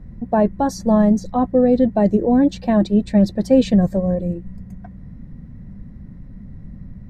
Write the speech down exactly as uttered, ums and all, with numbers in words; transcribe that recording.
by bus lines operated by the Orange County Transportation Authority.